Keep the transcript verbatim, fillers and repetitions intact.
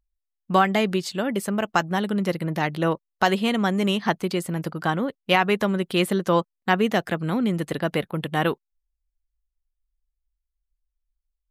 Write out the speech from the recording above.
బాండాయి బీచ్లో డిసెంబర్ పద్నాలుగున జరిగిన దాడిలో పదిహేను మందిని హత్య చేసినందుకు గాను యాభై తొమ్మిది కేసులతో నవీద్ అక్రమ్ను నిందితుడిగా పేర్కొంటున్నారు.